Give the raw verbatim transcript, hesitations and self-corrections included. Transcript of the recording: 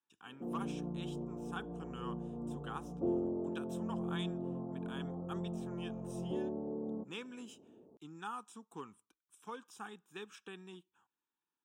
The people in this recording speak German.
einen waschechten Cypreneur zu Gast und dazu noch einen mit einem ambitionierten Ziel, nämlich in naher Zukunft Vollzeit selbstständig